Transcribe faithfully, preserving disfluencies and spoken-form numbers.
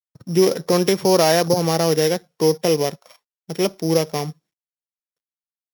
जो twenty four आया वो हमारा हो जाएगा टोटल वर्क, मतलब पूरा काम।